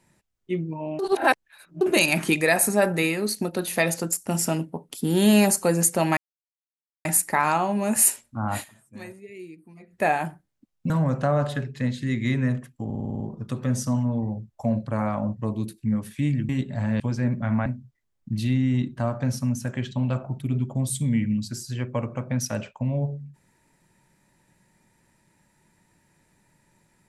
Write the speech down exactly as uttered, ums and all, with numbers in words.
Que bom. Ah, tudo bem aqui, graças a Deus. Como eu tô de férias, tô descansando um pouquinho, as coisas estão mais, mais calmas. Ah, tá Mas certo. e aí, como é que tá? Não, eu tava te, te, te liguei, né? Tipo, eu tô pensando em comprar um produto pro meu filho e a esposa é a mãe de tava pensando nessa questão da cultura do consumismo. Não sei se você já parou para pensar de como